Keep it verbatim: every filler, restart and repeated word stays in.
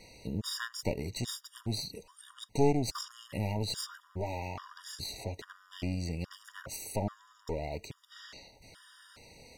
in the sense that it just was, it was good, it was, and I was just like, wow, this is fucking amazing. It's a phone where I can